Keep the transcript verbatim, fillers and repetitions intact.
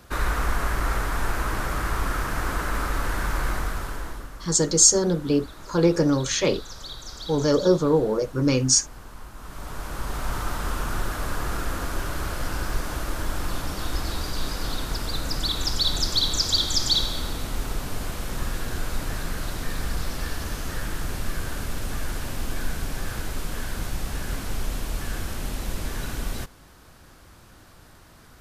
has a discernibly polygonal shape, although overall it remains